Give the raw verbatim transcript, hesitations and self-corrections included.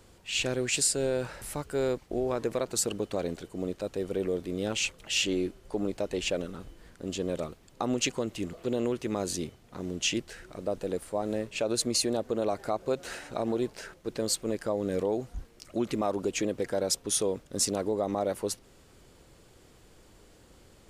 și a reușit să facă o adevărată sărbătoare între comunitatea evreilor din Iași și comunitatea iașeană în general. Am muncit continuu. Până în ultima zi am muncit, a dat telefoane și a dus misiunea până la capăt. A murit, putem spune, ca un erou. Ultima rugăciune pe care a spus-o în sinagoga mare a fost: